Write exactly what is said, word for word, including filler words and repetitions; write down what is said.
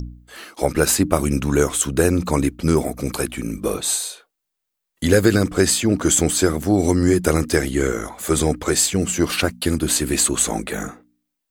remplacée par une douleur soudaine quand les pneus rencontraient une bosse. Il avait l'impression que son cerveau remuait à l'intérieur, faisant pression sur chacun de ses vaisseaux sanguins.